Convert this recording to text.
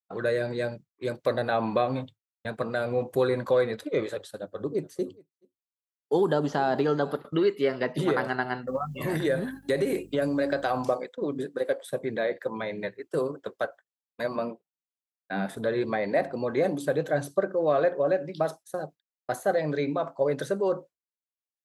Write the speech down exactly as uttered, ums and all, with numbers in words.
Udah yang yang yang pernah nambang, yang pernah ngumpulin koin itu ya bisa-bisa dapat duit sih. Oh, udah bisa real dapat duit ya, nggak cuma iya. angan-angan doang ya. Iya. Jadi yang mereka tambang itu mereka bisa pindahin ke mainnet itu, tempat memang nah sudah di mainnet kemudian bisa ditransfer ke wallet-wallet di pasar, pasar yang nerima koin tersebut.